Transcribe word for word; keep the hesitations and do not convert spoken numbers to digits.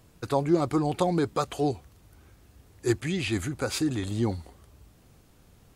J'ai attendu un peu longtemps, mais pas trop. Et puis j'ai vu passer les lions.